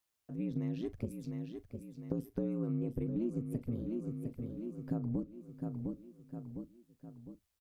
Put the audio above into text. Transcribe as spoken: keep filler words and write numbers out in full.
Подвижная жидкость, подвижная жидкость, то стоило мне приблизиться к ней, как будто, как будто, как будто, как будто.